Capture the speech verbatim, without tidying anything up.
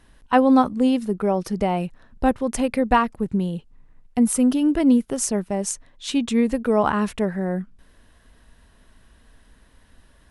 I will not leave the girl today, but will take her back with me." And sinking beneath the surface, she drew the girl after her.